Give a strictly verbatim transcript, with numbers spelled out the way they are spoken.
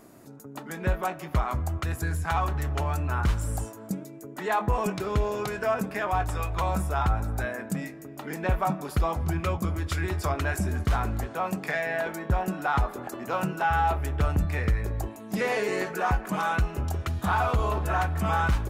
We never give up, this is how they born us. We are bold though, we don't care what to cause us, baby. We never go stop, we no go retreat unless it's done. We don't care, we don't laugh, we don't laugh, we don't care. Yeah, black man, oh black man.